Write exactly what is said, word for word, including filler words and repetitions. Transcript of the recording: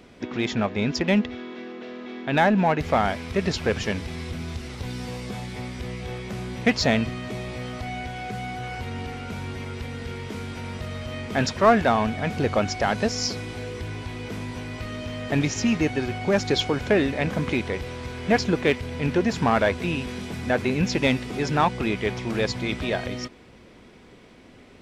the creation of the incident, and I'll modify the description. Hit send and scroll down and click on status, and we see that the request is fulfilled and completed. Let's look at into the Smart I T that the incident is now created through REST A P Is.